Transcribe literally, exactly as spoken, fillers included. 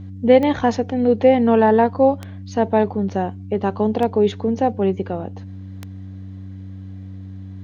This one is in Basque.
Denek jasaten dute nola halako zapalkuntza eta kontrako hizkuntza politika bat.